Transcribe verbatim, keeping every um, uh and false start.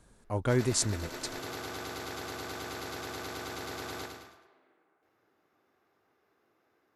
I'll go this minute.